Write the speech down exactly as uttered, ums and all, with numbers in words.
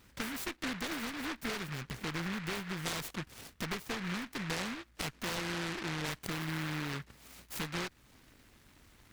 Então isso por dois anos inteiros, né? Porque dois mil e dois do Vasco também foi muito bom até o, o aquele... Chegou